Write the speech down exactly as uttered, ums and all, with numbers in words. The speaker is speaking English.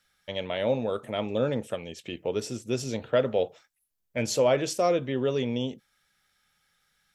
in my own work, and I'm learning from these people. This is, this is incredible. And so I just thought it'd be really neat